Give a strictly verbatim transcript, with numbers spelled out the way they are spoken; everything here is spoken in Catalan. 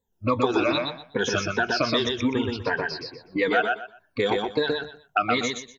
no podrà presentar-se més d'una instància, llevat que opta a més